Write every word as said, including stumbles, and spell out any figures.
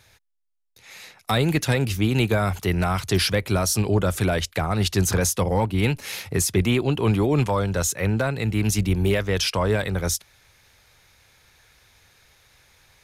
Ein Getränk weniger, den Nachtisch weglassen oder vielleicht gar nicht ins Restaurant gehen. S P D und Union wollen das ändern, indem sie die Mehrwertsteuer in Restaurants